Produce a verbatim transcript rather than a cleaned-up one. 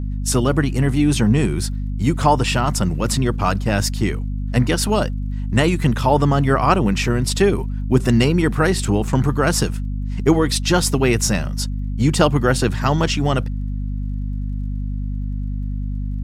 Celebrity interviews or news, you call the shots on what's in your podcast queue. And guess what? Now you can call them on your auto insurance too with the Name Your Price tool from Progressive. It works just the way it sounds. You tell Progressive how much you want to pay.